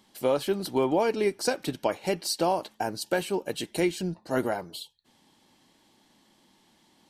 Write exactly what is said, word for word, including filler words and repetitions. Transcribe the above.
Versions were widely accepted by Head Start and special education programs.